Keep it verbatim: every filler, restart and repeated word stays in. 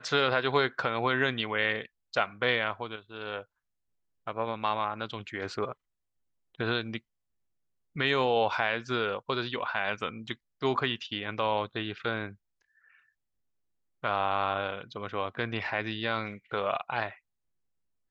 之后他就会可能会认你为长辈啊，或者是啊爸爸妈妈那种角色，就是你没有孩子或者是有孩子，你就都可以体验到这一份啊、怎么说，跟你孩子一样的爱。